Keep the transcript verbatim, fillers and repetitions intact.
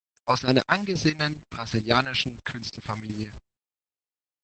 aus einer angesehenen brasilianischen Künstlerfamilie.